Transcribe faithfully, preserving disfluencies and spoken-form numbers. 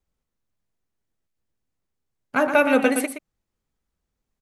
Ay, Pablo, parece